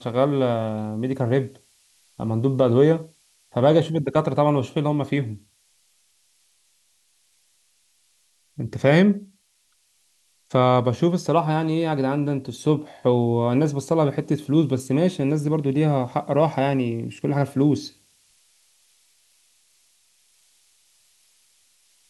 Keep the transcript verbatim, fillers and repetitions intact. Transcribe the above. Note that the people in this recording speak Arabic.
شغال ميديكال ريب، مندوب بأدوية. فباجي اشوف الدكاترة طبعا واشوف اللي هم فيهم. انت فاهم؟ فبشوف الصراحة يعني ايه يا جدعان، ده انتوا الصبح والناس بتصلها بحتة فلوس بس، ماشي الناس دي برضو ليها حق راحة، يعني مش كل حاجة فلوس.